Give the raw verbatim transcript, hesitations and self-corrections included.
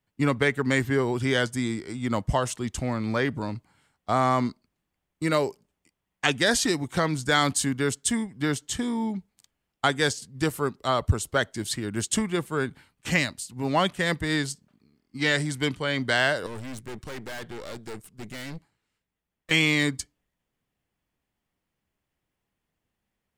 you know, Baker Mayfield, he has the, you know, partially torn labrum. Um, you know, I guess it comes down to there's two, there's two, I guess, different uh, perspectives here. There's two different camps. One camp is, yeah, he's been playing bad or he's been playing bad the, uh, the, the game. And